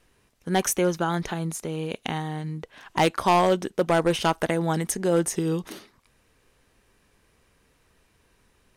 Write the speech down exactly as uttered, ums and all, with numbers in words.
The next day was Valentine's Day, and I called the barbershop that I wanted to go to.